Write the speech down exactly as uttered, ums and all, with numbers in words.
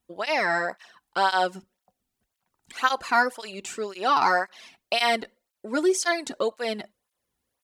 aware of how powerful you truly are and really starting to open